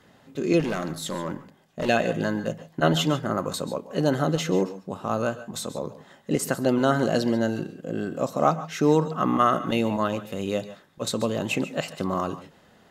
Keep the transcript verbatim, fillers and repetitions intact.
to Ireland soon. إلى إيرلندا. نحن شنو هنا possible. إذن هذا sure وهذا possible. اللي استخدمناه الأزمنة الأخرى sure أما may وmight فهي possible يعني شنو احتمال.